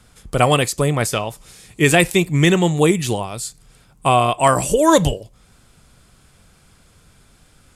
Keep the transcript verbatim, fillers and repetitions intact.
but I want to explain myself, is I think minimum wage laws uh, are horrible.